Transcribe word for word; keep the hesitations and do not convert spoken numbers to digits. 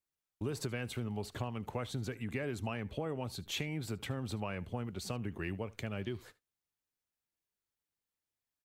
List of answering the most common questions that you get is, my employer wants to change the terms of my employment to some degree. What can I do?